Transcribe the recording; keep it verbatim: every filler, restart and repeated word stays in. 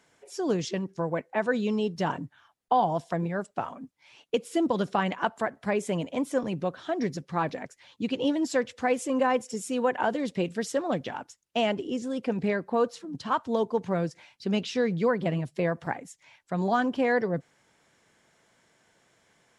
solution for whatever you need done, all from your phone. It's simple to find upfront pricing and instantly book hundreds of projects. You can even search pricing guides to see what others paid for similar jobs and easily compare quotes from top local pros to make sure you're getting a fair price. From lawn care to